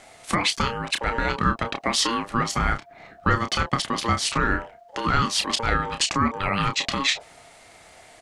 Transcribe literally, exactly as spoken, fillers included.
First thing which made me open to perceive was that, when the tempest was less true, the ice was now in extraordinary agitation.